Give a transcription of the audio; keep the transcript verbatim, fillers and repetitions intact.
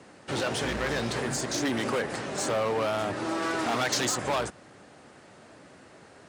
It was absolutely brilliant. It's extremely quick, so uh, I'm actually surprised.